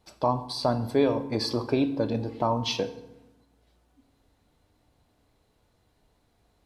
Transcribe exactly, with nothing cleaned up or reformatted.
Thompsonville is located in the township.